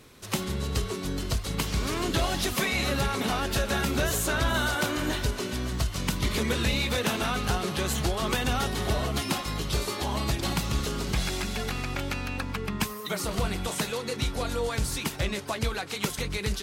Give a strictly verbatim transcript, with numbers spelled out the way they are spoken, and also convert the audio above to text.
Don't you feel I'm hotter than the sun? You can believe it or not, I'm just warming up. Warming up, just warming up. Versos bonitos se los dedico a los M C. En español aquellos que quieren